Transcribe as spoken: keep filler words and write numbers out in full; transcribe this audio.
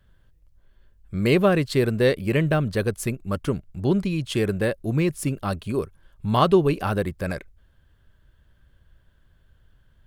மேவாரைச் சேர்ந்த இரண்டாம் ஜகத் சிங் மற்றும் பூந்தியைச் சேர்ந்த உமேத் சிங் ஆகியோர் மாதோவை ஆதரித்தனர்.